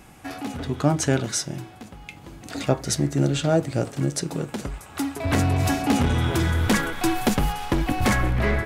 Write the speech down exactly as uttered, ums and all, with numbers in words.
Du, ganz ehrlich sein. Ich glaube, das mit deiner Scheidung hat dir nicht so gut getan.